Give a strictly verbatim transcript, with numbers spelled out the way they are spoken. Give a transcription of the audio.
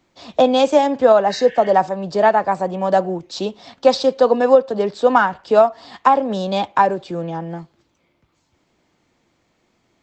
E ne esempio la scelta della famigerata casa di moda Gucci, che ha scelto come volto del suo marchio Armine Arutunian.